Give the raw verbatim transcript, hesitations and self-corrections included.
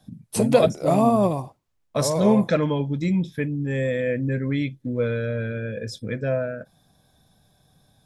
هم تصدق اصلا اه. اه اصلهم اه. كانوا موجودين في الن- النرويج، واسمه ايه ده،